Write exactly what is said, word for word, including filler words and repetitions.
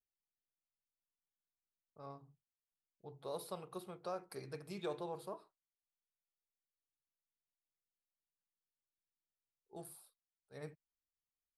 اه. وانت اصلا القسم بتاعك ده جديد يعتبر، صح؟ اوف. يعني